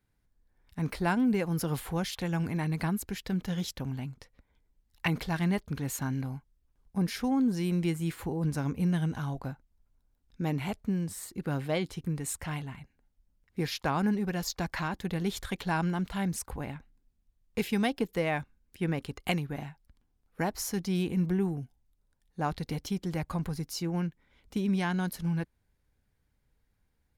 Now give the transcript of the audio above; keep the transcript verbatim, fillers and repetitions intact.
Ein Klang, der unsere Vorstellung in eine ganz bestimmte Richtung lenkt. Ein Klarinettenglissando. Und schon sehen wir sie vor unserem inneren Auge. Manhattans überwältigende Skyline. Wir staunen über das Staccato der Lichtreklamen am Times Square. If you make it there, you make it anywhere. Rhapsody in Blue lautet der Titel der Komposition, die im Jahr neunzehnhundert